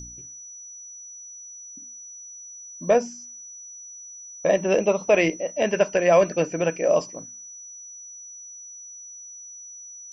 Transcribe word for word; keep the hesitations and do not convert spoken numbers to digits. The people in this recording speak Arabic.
بس فانت انت تختار ايه، انت تختار ايه، او انت كنت في بالك ايه اصلا؟